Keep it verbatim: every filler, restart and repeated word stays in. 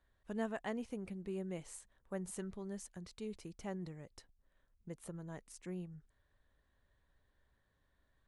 For never anything can be amiss when simpleness and duty tender it. Midsummer Night's Dream.